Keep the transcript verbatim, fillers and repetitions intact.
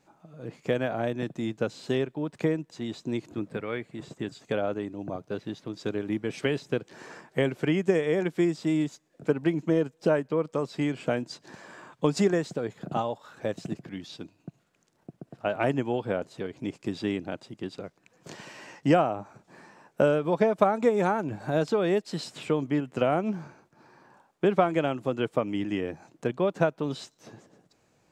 Ich kenne eine, die das sehr gut kennt. Sie ist nicht unter euch, ist jetzt gerade in Umag. Das ist unsere liebe Schwester Elfriede. Elfi, sie ist, verbringt mehr Zeit dort als hier, scheint's. Und sie lässt euch auch herzlich grüßen. Eine Woche hat sie euch nicht gesehen, hat sie gesagt. Ja, äh, woher fange ich an? Also jetzt ist schon ein Bild dran. Wir fangen an von der Familie. Der Gott hat uns